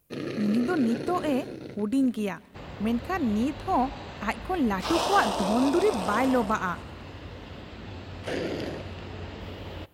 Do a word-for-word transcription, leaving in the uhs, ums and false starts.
ᱩᱱᱤ ᱫᱚ ᱱᱤᱛᱚᱜ ᱮ ᱦᱩᱰᱤᱧ ᱜᱮᱭᱟ, ᱢᱮᱱᱠᱷᱟᱱ ᱱᱤᱛ ᱦᱚᱸ ᱟᱡ ᱠᱷᱚᱱ ᱞᱟᱹᱴᱩ ᱠᱚᱣᱟᱜ ᱫᱷᱚᱱ ᱫᱩᱨᱤᱵ ᱵᱟᱭ ᱞᱚᱵᱷᱟᱜᱼᱟ ᱾